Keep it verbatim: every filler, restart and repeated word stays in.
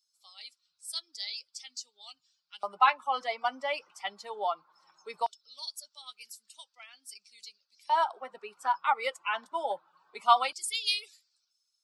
five, Sunday ten till one, and on the bank holiday Monday ten till one. We've got lots of bargains from top brands including Weather Beater, Ariat and more. We can't wait to see you!